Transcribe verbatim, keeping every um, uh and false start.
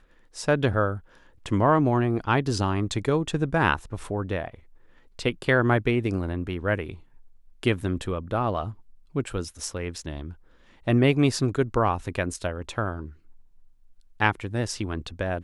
said to her, "Tomorrow morning I design to go to the bath before day. Take care my bathing linen be ready. Give them to Abdallah," which was the slave's name, "and make me some good broth against I return." After this he went to bed.